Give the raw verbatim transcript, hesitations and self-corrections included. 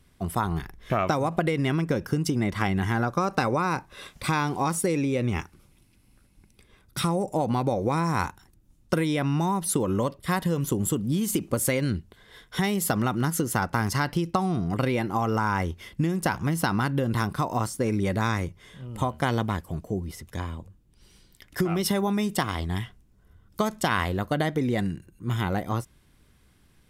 ของฝั่งอ่ะแต่ว่าประเด็นเนี้ยมันเกิดขึ้นจริงในไทยนะฮะแล้วก็แต่ว่าทางออสเตรเลียเนี่ยเขาออกมาบอกว่าเตรียมมอบส่วนลดค่าเทอมสูงสุด ยี่สิบเปอร์เซ็นต์ ให้สำหรับนักศึกษาต่างชาติที่ต้องเรียนออนไลน์เนื่องจากไม่สามารถเดินทางเข้าออสเตรเลียได้เพราะการระบาดของโควิด สิบเก้า คือไม่ใช่ว่าไม่จ่ายนะก็จ่ายแล้วก็ได้ไปเรียนมหาลัยออส